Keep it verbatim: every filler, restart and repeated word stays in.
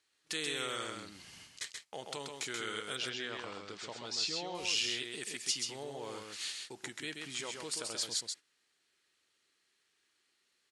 Euh, en tant qu'ingénieur de formation, j'ai effectivement euh, occupé plusieurs postes à responsabilité.